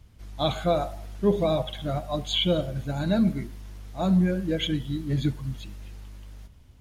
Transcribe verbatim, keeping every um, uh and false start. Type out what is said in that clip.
Аха рыхәаахәҭра алҵшәа рзаанамгеит, амҩа иашагьы иазықәымҵеит.